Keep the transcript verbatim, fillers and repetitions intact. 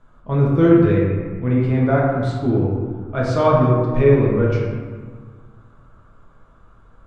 On the third day, when he came back from school, I saw he looked pale and wretched.